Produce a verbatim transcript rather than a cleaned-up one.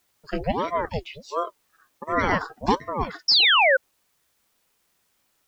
régulièrement étudié, meurt, découverte.